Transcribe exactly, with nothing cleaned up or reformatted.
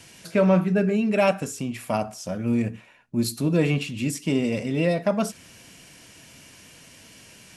que é uma vida bem ingrata, assim, de fato, sabe? O, o estudo, a gente diz que ele acaba